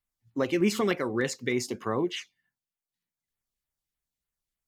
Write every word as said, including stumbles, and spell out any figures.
like, at least from like a risk-based approach,